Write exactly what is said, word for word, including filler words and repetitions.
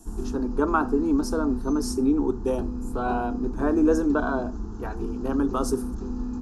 مش هنتجمع تاني مثلا خمس سنين قدام، فمتهيألي لازم بقى يعني نعمل بقى صفر.